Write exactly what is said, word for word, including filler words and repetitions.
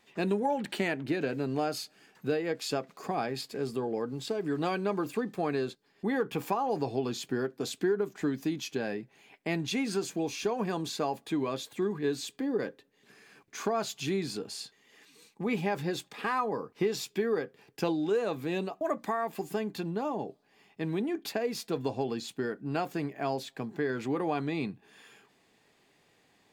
And the world can't get it unless they accept Christ as their Lord and Savior. Now, number three point is, we are to follow the Holy Spirit, the Spirit of truth, each day, and Jesus will show himself to us through his Spirit. Trust Jesus. We have his power, his Spirit to live in. What a powerful thing to know. And when you taste of the Holy Spirit, nothing else compares. What do I mean?